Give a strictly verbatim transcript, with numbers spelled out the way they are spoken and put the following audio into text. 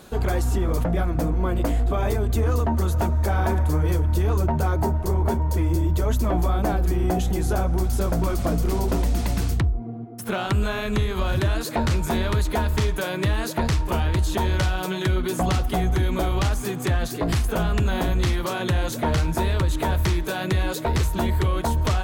Красиво в пьяном тумане, твое тело просто кайф, твое тело так упруго. Ты идешь снова на движ, не забудь с собой подругу. Странная неваляшка, девочка-фитоняшка, по вечерам любит сладкий дым и во все тяжкие. Странная неваляшка, девочка-фитоняшка, если хочешь